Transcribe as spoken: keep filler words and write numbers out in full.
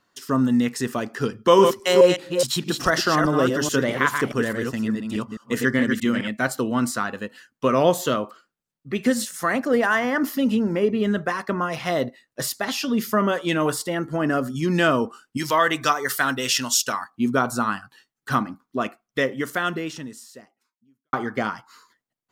from the Knicks if I could. Both, A, to keep the pressure on the Lakers so they have to put everything in the deal if you're going to be doing it. That's the one side of it. But also, because frankly, I am thinking maybe in the back of my head, especially from a, you know, a standpoint of, you know, you've already got your foundational star. You've got Zion coming. Like, that your foundation is set. You've got your guy.